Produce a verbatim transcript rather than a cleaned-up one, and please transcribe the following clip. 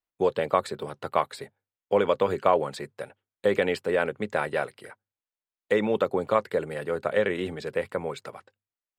vuoteen kaksituhattakaksi, olivat ohi kauan sitten, eikä niistä jäänyt mitään jälkiä. Ei muuta kuin katkelmia, joita eri ihmiset ehkä muistavat.